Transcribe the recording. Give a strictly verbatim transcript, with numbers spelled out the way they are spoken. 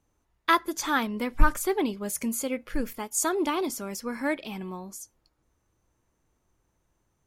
At the time, their proximity was considered proof that some dinosaurs were herd animals.